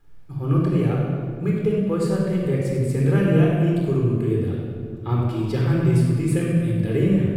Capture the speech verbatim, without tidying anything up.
ᱦᱚᱱᱚᱛ ᱨᱮᱭᱟᱜ ᱢᱤᱫᱴᱟᱝ ᱯᱚᱭᱥᱟ ᱛᱮ ᱣᱮᱠᱥᱤᱱ ᱥᱮᱸᱫᱨᱟᱭ ᱨᱮᱭᱟᱜ ᱤᱧ ᱠᱩᱨᱩᱢᱩᱴᱩᱭᱮᱫᱟ, ᱟᱢ ᱠᱤ ᱡᱟᱦᱟᱱ ᱫᱤᱥᱦᱩᱫᱤᱥ ᱮᱢ ᱮᱢ ᱫᱟᱲᱮᱭᱟᱹᱧᱟ ?